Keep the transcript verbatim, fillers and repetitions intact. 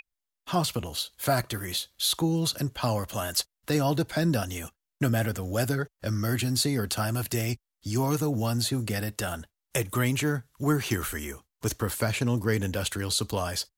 Hospitals, factories, schools, and power plants, they all depend on you. No matter the weather, emergency, or time of day, you're the ones who get it done. At Grainger, we're here for you with professional-grade industrial supplies.